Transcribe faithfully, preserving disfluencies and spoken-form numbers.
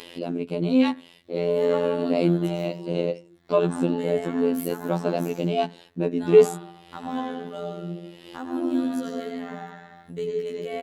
الأمريكانية، لأن طالب في الدراسة الأمريكانية ما بيدرس